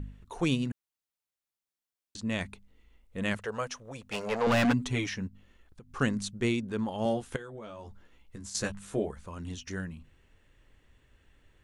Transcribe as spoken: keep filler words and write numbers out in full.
Queen his neck, and after much weeping and lamentation, the prince bade them all farewell and set forth on his journey.